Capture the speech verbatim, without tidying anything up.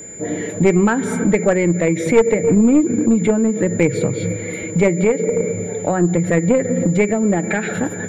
de más de cuarenta y siete mil millones de pesos. Y ayer o antes de ayer llega una caja